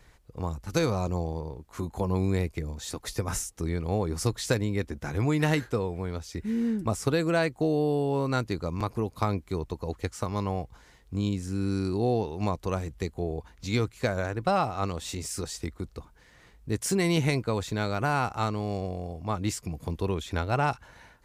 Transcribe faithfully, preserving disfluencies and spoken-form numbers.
まあ、例えばあの空港の運営権を取得してますというのを予測した人間って誰もいないと思いますし、うんまあ、それぐらいこうなんていうかマクロ環境とかお客様のニーズをまあ捉えてこう事業機会があればあの進出をしていくと。で常に変化をしながらあの、まあ、リスクもコントロールしながら